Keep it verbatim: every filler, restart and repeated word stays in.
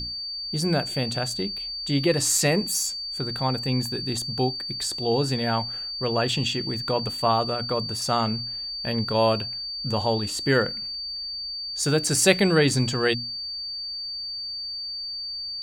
Isn't that fantastic? Do you get a sense for the kind of things that this book explores in our relationship with God the Father, God the Son, and God the Holy Spirit? So that's the second reason to read.